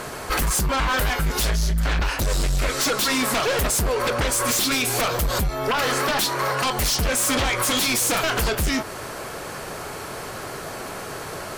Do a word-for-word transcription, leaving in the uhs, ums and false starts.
Smile like a Cheshire cat. Let me catch a reaver. I smoke the bestest leafer. Why is that? I'll be stressing like Talisa.